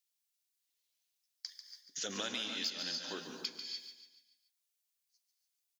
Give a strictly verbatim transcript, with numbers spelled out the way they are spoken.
The money is unimportant.